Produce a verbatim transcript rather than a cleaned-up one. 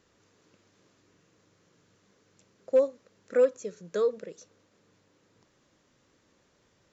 call против добрый